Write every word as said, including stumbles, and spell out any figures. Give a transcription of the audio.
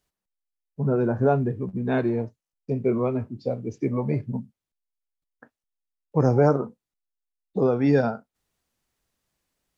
una de las grandes luminarias, siempre me van a escuchar decir lo mismo, por haber todavía